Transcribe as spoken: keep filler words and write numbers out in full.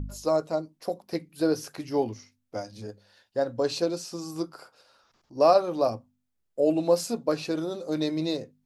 zaten çok tekdüze ve sıkıcı olur bence. Yani başarısızlıklarla olması başarının önemini